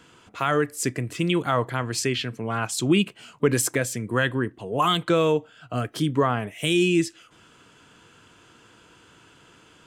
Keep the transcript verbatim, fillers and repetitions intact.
Pirates, to continue our conversation from last week, we're discussing Gregory Polanco, uh, Ke'Bryan Hayes.